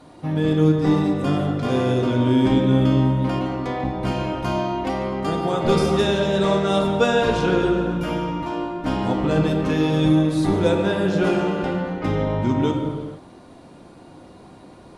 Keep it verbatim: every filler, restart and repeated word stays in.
Mélodie d'un clair de lune, un coin de ciel en arpège, en plein été ou sous la neige, double